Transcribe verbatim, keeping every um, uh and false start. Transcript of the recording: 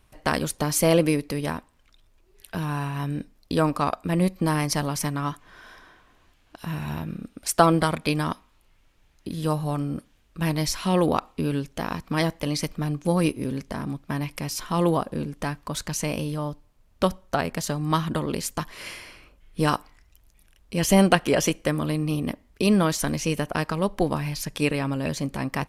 Tämä just tämä selviytyjä, ää, jonka mä nyt näen sellaisena ää, standardina, johon mä en edes halua yltää. Et mä ajattelin, että mä en voi yltää, mutta mä en ehkä edes halua yltää, koska se ei ole totta eikä se ole mahdollista. Ja, ja sen takia sitten mä olin niin innoissani siitä, että aika loppuvaiheessa kirjaa mä löysin tämän